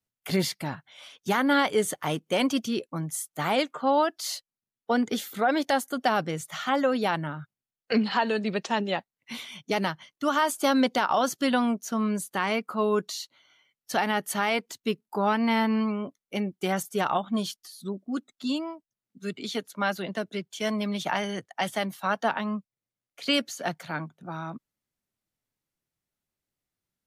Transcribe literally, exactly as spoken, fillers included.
Krischka. Jana ist Identity- und Style-Coach und ich freue mich, dass du da bist. Hallo Jana. Hallo liebe Tanja. Jana, du hast ja mit der Ausbildung zum Style-Coach zu einer Zeit begonnen, in der es dir auch nicht so gut ging, würde ich jetzt mal so interpretieren, nämlich als, als dein Vater an Krebs erkrankt war.